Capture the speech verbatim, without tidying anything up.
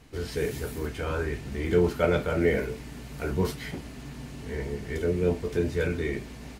Se, se aprovechaba de, de ir a buscar la carne al, al bosque. Eh, era un gran potencial de,